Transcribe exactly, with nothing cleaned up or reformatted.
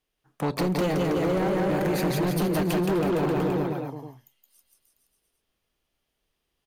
Potentea geldea berriz asmatzen dakitulako.